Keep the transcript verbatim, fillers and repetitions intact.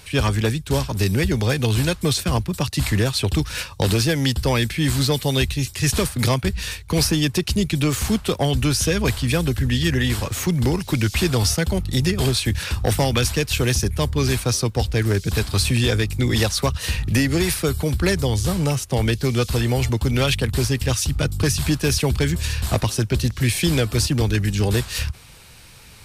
Puis a vu la victoire des Nueil-au-Bray dans une atmosphère un peu particulière, surtout en deuxième mi-temps. Et puis vous entendrez Christophe Grimpé, conseiller technique de foot en Deux-Sèvres, qui vient de publier le livre Football, coup de pied dans cinquante idées reçues. Enfin en basket, Cholet s'est imposé face au Portel. Vous avez peut-être suivi avec nous hier soir. Débrief complet dans un instant. Météo de votre dimanche, beaucoup de nuages, quelques éclaircies, pas de précipitations prévues, à part cette petite pluie fine possible en début de journée.